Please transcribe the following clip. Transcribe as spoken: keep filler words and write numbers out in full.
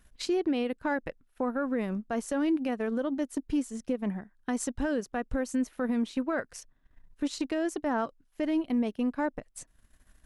She had made a carpet for her room by sewing together little bits of pieces given her, I suppose, by persons for whom she works, for she goes about fitting and making carpets.